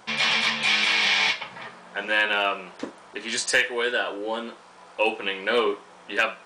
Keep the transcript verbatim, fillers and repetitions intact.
And then um, if you just take away that one opening note, you have